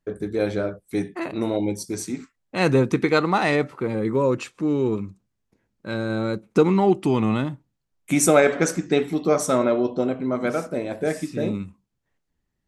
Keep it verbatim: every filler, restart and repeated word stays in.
Deve ter viajado feito num momento específico. É, deve ter pegado uma época, é igual, tipo, estamos no outono, né? Que são épocas que tem flutuação, né? O outono e a primavera tem. Até aqui tem. Sim.